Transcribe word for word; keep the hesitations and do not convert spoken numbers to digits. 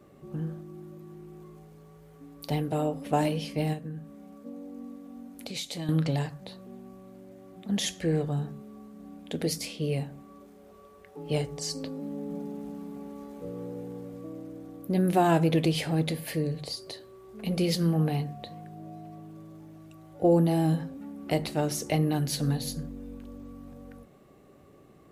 Dein Bauch weich werden, die Stirn glatt und spüre, du bist hier, jetzt. Nimm wahr, wie du dich heute fühlst, in diesem Moment, ohne etwas ändern zu müssen.